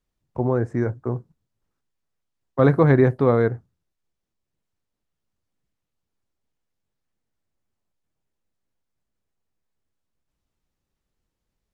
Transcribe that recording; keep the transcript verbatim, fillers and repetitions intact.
Como decidas tú. ¿Cuál escogerías tú? A ver.